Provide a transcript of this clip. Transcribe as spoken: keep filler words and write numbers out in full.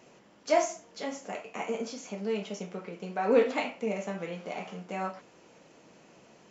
just just like I I just have no interest in procreating but I would like to have somebody that I can tell